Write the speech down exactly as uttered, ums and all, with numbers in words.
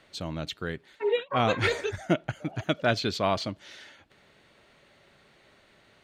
So that's great. Uh, that's just awesome.